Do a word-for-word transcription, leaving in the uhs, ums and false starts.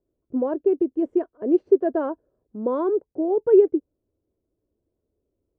Market इत्यस्य अनिश्चितता मां कोपयति।